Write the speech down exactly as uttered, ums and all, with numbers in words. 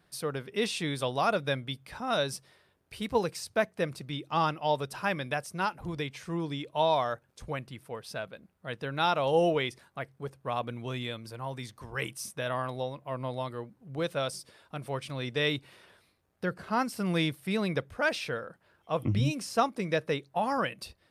sort of issues, a lot of them, because people expect them to be on all the time, and that's not who they truly are twenty-four seven, right? They're not always, like with Robin Williams and all these greats that are, are no longer with us, unfortunately. They, they're constantly feeling the pressure of mm-hmm. being something that they aren't,